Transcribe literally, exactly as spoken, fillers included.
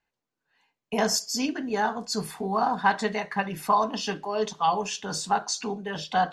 Erst sieben Jahre zuvor hatte der kalifornische Goldrausch das Wachstum der Stadt